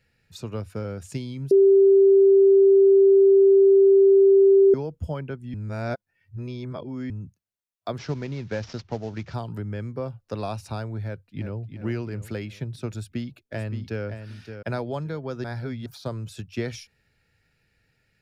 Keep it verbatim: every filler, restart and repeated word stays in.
sort of uh, themes. Your point of view, I'm sure many investors probably can't remember the last time we had, you know, you know real you inflation, know, so to speak. And, uh, and, uh, and I wonder whether you have some suggestions